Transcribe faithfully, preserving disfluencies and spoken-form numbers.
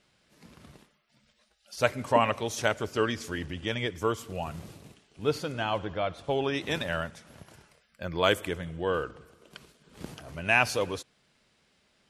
Second Chronicles chapter thirty-three, beginning at verse one. Listen now to God's holy, inerrant, and life-giving word. Manasseh was